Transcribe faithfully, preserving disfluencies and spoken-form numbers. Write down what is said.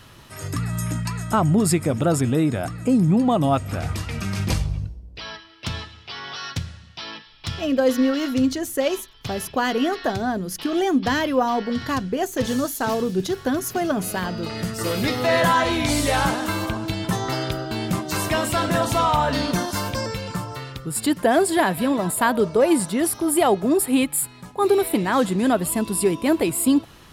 A música brasileira em uma nota. Em dois mil e vinte e seis, faz quarenta anos que o lendário álbum Cabeça Dinossauro do Titãs foi lançado. Sonífera ilha, descansa meus olhos. Os Titãs já haviam lançado dois discos e alguns hits, quando no final de mil novecentos e oitenta e cinco